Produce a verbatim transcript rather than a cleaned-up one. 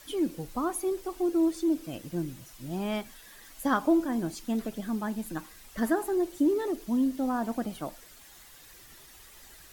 じゅうごパーセント ほどを占めているんですね。さあ、今回の試験的販売ですが、田沢さんが気になるポイントはどこでしょう？